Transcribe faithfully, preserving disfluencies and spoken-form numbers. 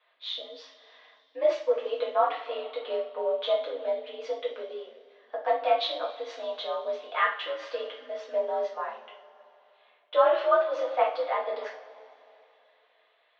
Miss Woodley did not fail to give both gentlemen reason to believe a contention of this nature was the actual state of Miss Milner's mind. Dorriforth was affected at the discovery